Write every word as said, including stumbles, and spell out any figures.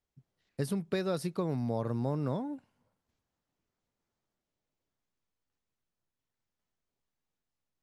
Es un pedo así como mormón, ¿no?